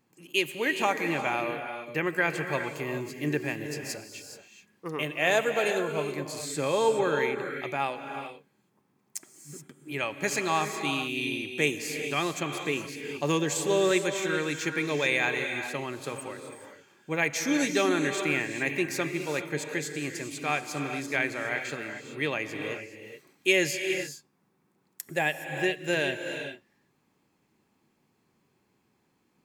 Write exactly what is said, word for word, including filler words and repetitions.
if we're talking about Democrats, Republicans, independents, and such, mm-hmm. and everybody in the Republicans is so worried about, you know, pissing off the base, Donald Trump's base, although they're slowly but surely chipping away at it and so on and so forth. What I truly don't understand, and I think some people like Chris Christie and Tim Scott, some of these guys are actually realizing it, is, is that the, the